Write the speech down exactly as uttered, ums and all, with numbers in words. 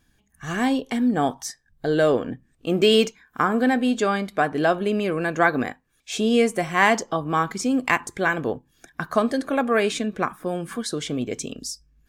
I am not alone. Indeed, I'm going to be joined by the lovely Miruna Dragomir. She is the head of marketing at Planable, a content collaboration platform for social media teams.